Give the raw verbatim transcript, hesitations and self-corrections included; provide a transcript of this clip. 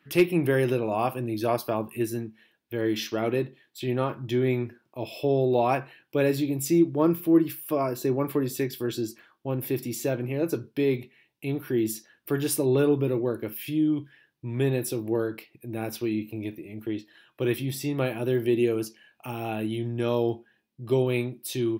taking very little off, and the exhaust valve isn't very shrouded, so you're not doing a whole lot. But as you can see, one forty-five, say one forty-six versus one fifty-seven here, that's a big increase for just a little bit of work, a few minutes of work, and that's where you can get the increase. But if you've seen my other videos, uh, you know going to